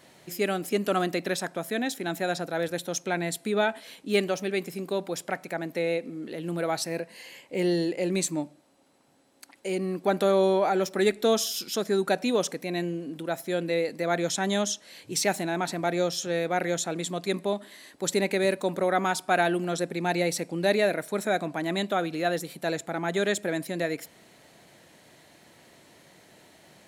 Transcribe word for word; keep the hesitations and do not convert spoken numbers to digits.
Hicieron ciento noventa y tres actuaciones financiadas a través de estos planes P I V A y en dos mil veinticinco pues, prácticamente el número va a ser el, el mismo. En cuanto a los proyectos socioeducativos que tienen duración de, de varios años y se hacen además en varios eh, barrios al mismo tiempo, pues tiene que ver con programas para alumnos de primaria y secundaria, de refuerzo, de acompañamiento, habilidades digitales para mayores, prevención de adicción.